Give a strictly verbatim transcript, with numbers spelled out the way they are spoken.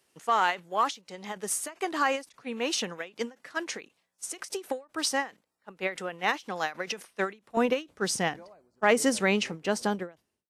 In five, Washington had the second highest cremation rate in the country, sixty-four percent, compared to a national average of thirty point eight percent. Prices range from just under a